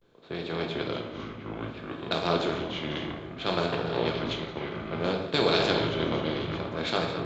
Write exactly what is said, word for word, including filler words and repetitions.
所以就会觉得，哪怕就是去上班可能也会轻松一点。可能对我来讲，我觉得会有影响，在上一上。